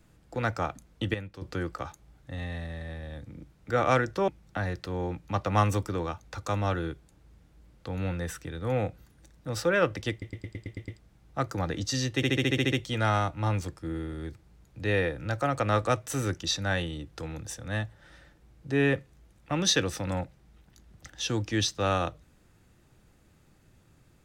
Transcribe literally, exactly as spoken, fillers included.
こうなんかイベントというか、えー、があると、えーと、また満足度が高まると思うんですけれども、でもそれだって結構あくまで一時的な満足でなかなか長続きしないと思うんですよね。で、まあ、むしろその昇給した